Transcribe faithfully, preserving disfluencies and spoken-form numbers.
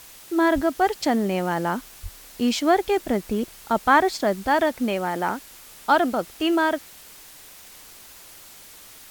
मार्ग पर चलने वाला, ईश्वर के प्रति अपार श्रद्धा रखने वाला और भक्ति मार्ग